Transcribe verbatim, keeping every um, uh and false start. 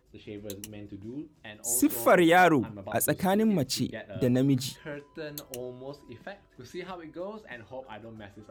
Siffar yaro a tsakanin mace da namiji.